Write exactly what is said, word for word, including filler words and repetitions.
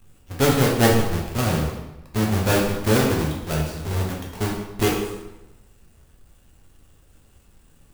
Because of plentiful time, we can both go to these places in order to cool depth.